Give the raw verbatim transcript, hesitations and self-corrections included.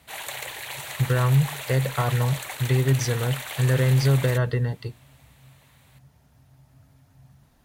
Brown, Ted Arno, David Zimmer, and Lorenzo Berardinetti.